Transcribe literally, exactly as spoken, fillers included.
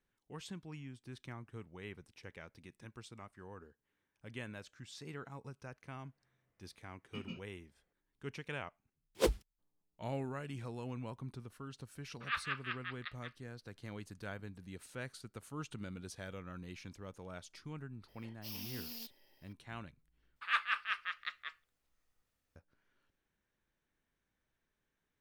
Or simply use discount code WAVE at the checkout to get ten percent off your order. Again, that's crusader outlet dot com, discount code WAVE. Go check it out. Alrighty, hello and welcome to the first official episode of the Red Wave Podcast. I can't wait to dive into the effects that the First Amendment has had on our nation throughout the last two hundred twenty-nine years and counting.